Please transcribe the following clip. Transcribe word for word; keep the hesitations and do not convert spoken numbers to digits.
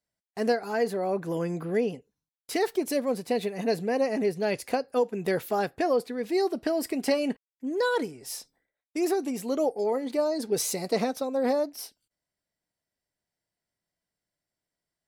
and their eyes are all glowing green. Tiff gets everyone's attention, and as Meta and his knights cut open their five pillows to reveal the pillows contain Naughties. These are these little orange guys with Santa hats on their heads.